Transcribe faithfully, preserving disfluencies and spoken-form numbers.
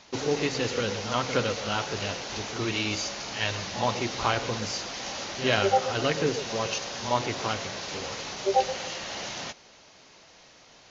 focus is rather not try to laugh at that with goodies and Monty Python's. Yeah, I like to watch Monty Python before.